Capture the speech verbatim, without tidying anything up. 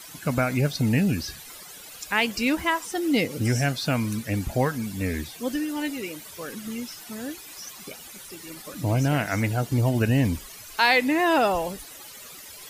Talk about, you have some news. I do have some news. You have some important news. Well, do we want to do the important news first? Yeah, let's do the important Why news Why not? First. I mean, how can you hold it in? I know.